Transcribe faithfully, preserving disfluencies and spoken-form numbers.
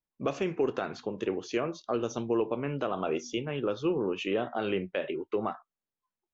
Va fer importants contribucions al desenvolupament de la medicina i la zoologia en l'Imperi Otomà.